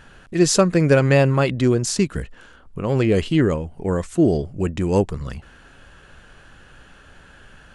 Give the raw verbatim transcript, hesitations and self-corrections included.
It is something that a man might do in secret, but only a hero or a fool would do openly.